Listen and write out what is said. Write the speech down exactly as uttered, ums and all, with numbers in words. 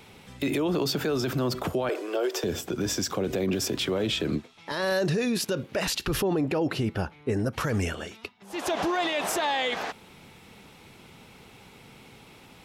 It also feels as if no one's quite noticed that this is quite a dangerous situation. And who's the best performing goalkeeper in the Premier League? It's a brilliant save!